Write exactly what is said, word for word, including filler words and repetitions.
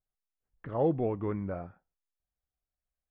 Grauburgunder